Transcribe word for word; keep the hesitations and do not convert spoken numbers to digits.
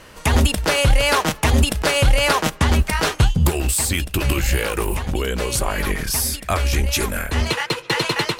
Candy Perreo, Candy Perreo. Golcito do Gero, Buenos Aires, Argentina.